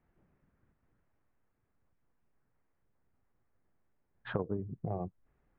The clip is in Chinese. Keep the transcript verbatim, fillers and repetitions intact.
手臂啊。